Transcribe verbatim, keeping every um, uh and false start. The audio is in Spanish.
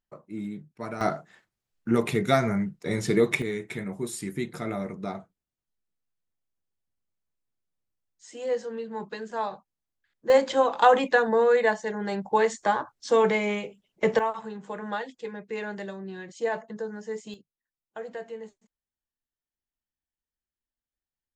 y para lo que ganan, en serio que, que no justifica la verdad. Sí, eso mismo pensaba. De hecho, ahorita me voy a ir a hacer una encuesta sobre el trabajo informal que me pidieron de la universidad. Entonces, no sé si ahorita tienes